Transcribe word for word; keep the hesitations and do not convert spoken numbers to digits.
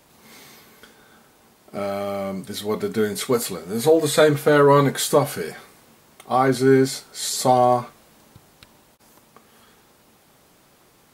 Um, this is what they do in Switzerland. It's all the same pharaonic stuff here. Isis, Sa.